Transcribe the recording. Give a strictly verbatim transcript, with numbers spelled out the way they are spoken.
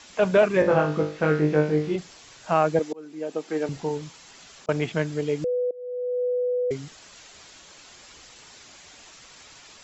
तब डर रहता था हमको सर टीचर से कि हाँ अगर बोल दिया तो फिर हमको पनिशमेंट मिलेगी।